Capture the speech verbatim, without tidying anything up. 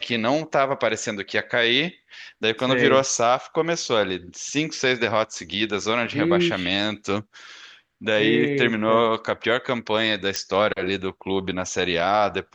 que não estava parecendo que ia cair. Daí quando virou a Sei. S A F, começou ali cinco, seis derrotas seguidas, zona de Ixi, rebaixamento. Daí eita. terminou com a pior campanha da história ali do clube na Série A.